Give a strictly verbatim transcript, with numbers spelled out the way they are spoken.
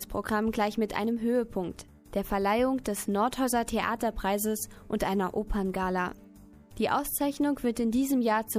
Programm gleich mit einem Höhepunkt, der Verleihung des Nordhäuser Theaterpreises und einer Operngala. Die Auszeichnung wird in diesem Jahr zum